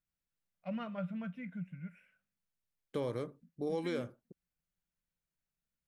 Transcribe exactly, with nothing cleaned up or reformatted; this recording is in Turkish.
Ama matematiği kötüdür. Doğru. Bu Bizim oluyor.